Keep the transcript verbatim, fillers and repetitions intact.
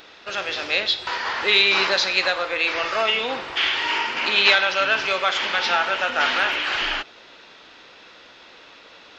a més a més, i de seguida va haver-hi bon rotllo, i aleshores jo vaig començar a retratar-la.